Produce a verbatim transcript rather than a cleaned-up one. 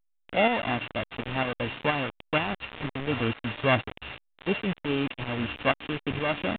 All aspects of how a Squire crafts and delivers his dresses. This includes how he structures the dresser,